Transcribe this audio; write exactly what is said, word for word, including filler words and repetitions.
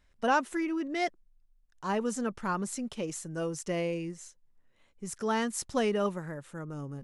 But I'm free to admit I wasn't a promising case in those days. His glance played over her for a moment.